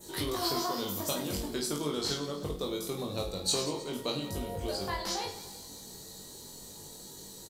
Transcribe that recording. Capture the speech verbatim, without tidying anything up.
Closet con el baño. Este podría ser un apartamento en Manhattan. Solo el baño con el closet. Totalmente.